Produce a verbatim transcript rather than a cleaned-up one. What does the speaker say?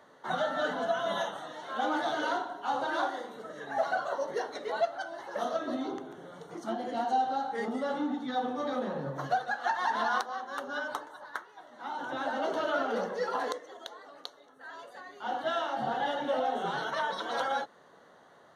मैंने क्या कहा था? उनका भी किया, उनको क्यों ले रहे हो? अच्छा